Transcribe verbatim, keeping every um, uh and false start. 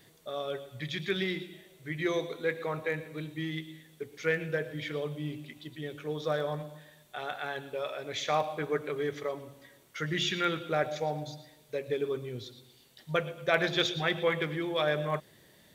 uh, digitally video-led content will be the trend that we should all be keeping a close eye on, uh, and, uh, and a sharp pivot away from traditional platforms that deliver news. But that is just my point of view. I am not